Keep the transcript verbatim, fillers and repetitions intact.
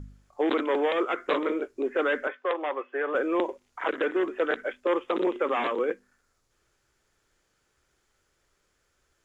هو الموال اكثر من من سبعه اشطر ما بصير، لانه حددوه بسبعه اشطر سموه سبعاوي.